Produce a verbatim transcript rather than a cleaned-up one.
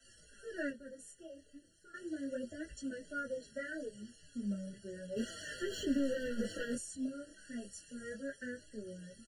Could I but escape and find my way back to my father's valley, he moaned wearily, I should be learning to find small heights forever afterward.